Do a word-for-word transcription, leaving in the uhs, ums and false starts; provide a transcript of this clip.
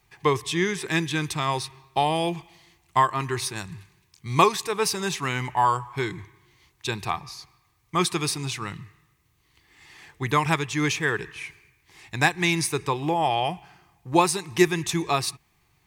Both Jews and Gentiles, all are under sin. Most of us in this room are who? Gentiles. Most of us in this room. We don't have a Jewish heritage. And that means that the law wasn't given to us